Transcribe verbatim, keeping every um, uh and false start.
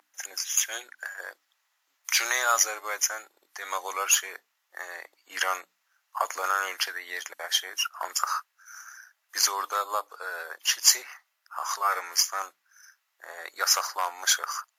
üçün Güney Azərbaycan demək olar ki, İran adlanan ölkədə yerləşir. Ancaq biz orada lap kiçik haqlarımızdan yasaqlanmışıq.